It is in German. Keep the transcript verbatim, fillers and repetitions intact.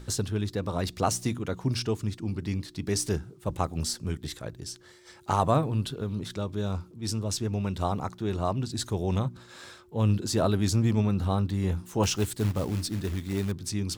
dass natürlich der Bereich Plastik oder Kunststoff nicht unbedingt die beste Verpackungsmöglichkeit ist. Aber, und ähm, ich glaube, wir wissen, was wir momentan aktuell haben, das ist Corona. Und Sie alle wissen, wie momentan die Vorschriften bei uns in der Hygiene bzw.